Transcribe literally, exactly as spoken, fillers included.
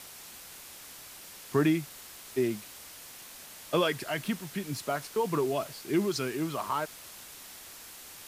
Pretty big. I like I keep repeating spectacle, but it was. It was a it was a high